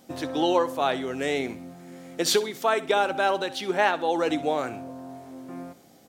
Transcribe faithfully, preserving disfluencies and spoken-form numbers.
to glorify your name. And so we fight, God, a battle that you have already won.